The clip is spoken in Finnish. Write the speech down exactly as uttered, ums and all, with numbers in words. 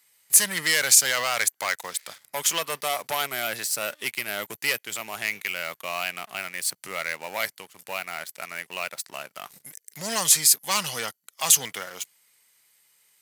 Seni vieressä ja vääristä paikoista. Onko sulla tota painajaisissa ikinä joku tietty sama henkilö, joka aina, aina niissä pyörii, vai vaihtuuko sun painajaista aina niin kuin laidasta laitaan? Mulla on siis vanhoja asuntoja, jos